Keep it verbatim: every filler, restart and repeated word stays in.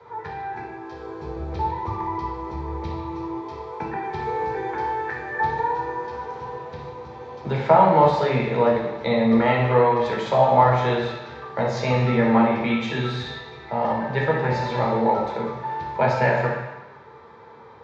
They're found mostly like in mangroves or salt marshes, or on sandy or muddy beaches, um, different places around the world too. West Africa.